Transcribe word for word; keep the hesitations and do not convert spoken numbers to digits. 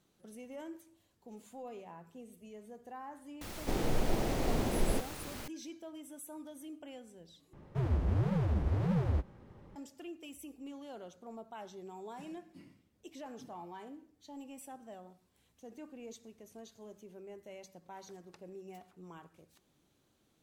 Presidente, como foi há quinze dias atrás, e a digitalização das empresas. Temos trinta e cinco mil euros para uma página online e que já não está online, já ninguém sabe dela. Portanto, eu queria explicações relativamente a esta página do Caminha Market.